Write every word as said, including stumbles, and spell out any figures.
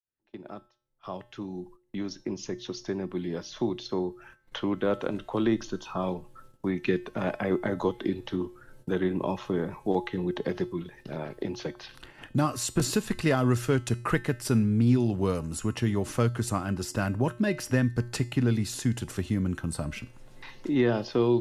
looking at how to use insects sustainably as food. So through that and colleagues, that's how we get. Uh, I I got into the realm of uh, working with edible uh, insects. Now, specifically, I refer to crickets and mealworms, which are your focus, I understand. What makes them particularly suited for human consumption? Yeah, so